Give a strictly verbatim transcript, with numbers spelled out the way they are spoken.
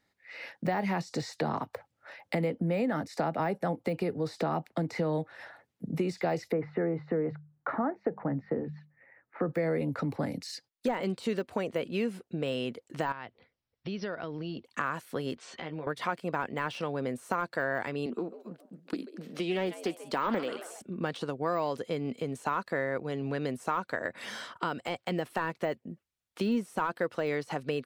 That has to stop. And it may not stop. I don't think it will stop until these guys face serious, serious consequences for burying complaints. Yeah, and to the point that you've made that these are elite athletes, and when we're talking about national women's soccer, I mean, we, the United States dominates much of the world in, in soccer, when women's soccer. Um, and, and the fact that these soccer players have made